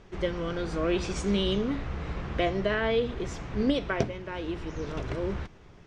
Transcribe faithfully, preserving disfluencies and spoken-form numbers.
The Monosaurus, his name, Bandai, is made by Bandai if you do not know.